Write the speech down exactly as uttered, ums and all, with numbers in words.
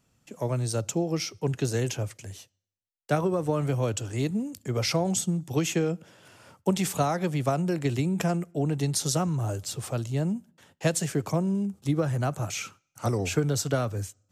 organisatorisch und gesellschaftlich. Darüber wollen wir heute reden, über Chancen, Brüche und die Frage, wie Wandel gelingen kann, ohne den Zusammenhalt zu verlieren. Herzlich willkommen, lieber Henner Pasch. Hallo. Schön, dass du da bist.